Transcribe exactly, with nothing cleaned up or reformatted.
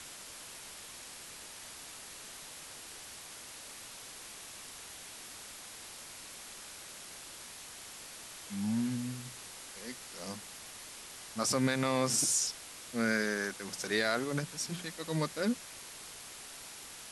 Mm, perfecto. Más o menos, eh, ¿te gustaría algo en específico como tal?